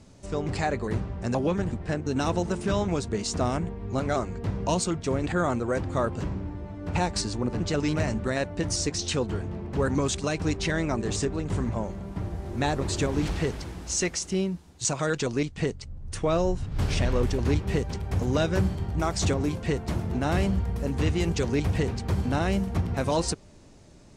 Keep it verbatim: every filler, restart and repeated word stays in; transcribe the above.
film category, and the woman who penned the novel the film was based on, Lung Ung, also joined her on the red carpet. Pax is one of Angelina and Brad Pitt's six children, who are most likely cheering on their sibling from home. Maddox Jolie Pitt, sixteen, Zahara Jolie Pitt, twelve, Shiloh Jolie Pitt, eleven, Knox Jolie Pitt, nine, and Vivian Jolie Pitt, nine, have also